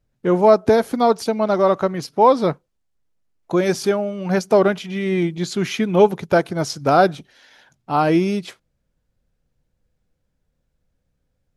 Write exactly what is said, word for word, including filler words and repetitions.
Eu vou até final de semana agora com a minha esposa conhecer um restaurante de, de sushi novo que tá aqui na cidade. Aí, tipo,